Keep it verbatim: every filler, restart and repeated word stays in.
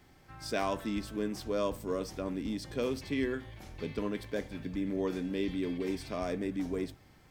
Southeast wind swell for us down the east coast here, but don't expect it to be more than maybe a waist high, maybe waist